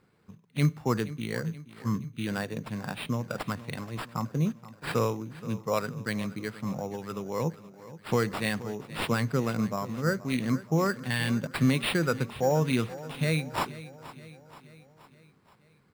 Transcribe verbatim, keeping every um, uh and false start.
imported beer from Beer United International. That's my family's company. So we brought it, bring in beer from all over the world. For example, Schlenkerla and Badenberg we import, and to make sure that the quality of kegs